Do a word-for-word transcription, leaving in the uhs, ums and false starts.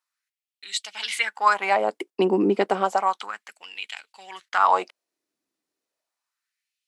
ystävällisiä koiria ja niin kuin mikä tahansa rotu, että kun niitä kouluttaa oikein.